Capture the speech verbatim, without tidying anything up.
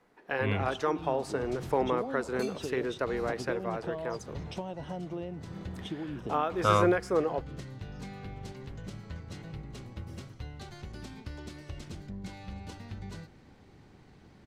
And uh, John Paulson, former president of C E D A's W A State Advisory Council. Try the handle in. See what you think. Uh, this oh. is an excellent option.